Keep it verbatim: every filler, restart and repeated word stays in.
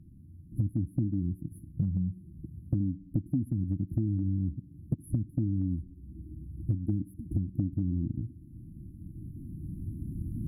something symbiosis. Mm-hmm. And the two sides of the coin are exceptionally against constant community.